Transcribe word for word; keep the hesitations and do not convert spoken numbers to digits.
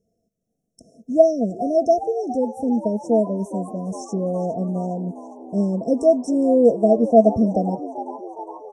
Yeah, and I definitely did some virtual races last year, and then um, I did do right before the pandemic.